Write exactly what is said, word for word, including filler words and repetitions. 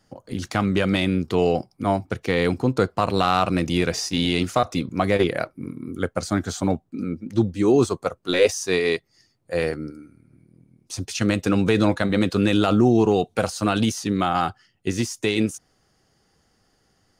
il cambiamento, no? Perché un conto è parlarne, dire sì, e infatti magari eh, le persone che sono mh, dubbiose, perplesse, eh, semplicemente non vedono cambiamento nella loro personalissima esistenza,